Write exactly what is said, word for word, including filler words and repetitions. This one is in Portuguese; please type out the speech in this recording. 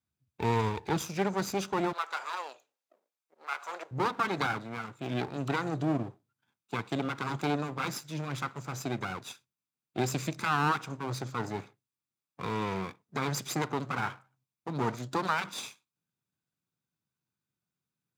É, eu sugiro você escolher um macarrão, um macarrão de boa qualidade, né? Aquele, um grano duro, que é aquele macarrão que ele não vai se desmanchar com facilidade. Esse fica ótimo para você fazer. É, daí você precisa comprar o molho de tomate,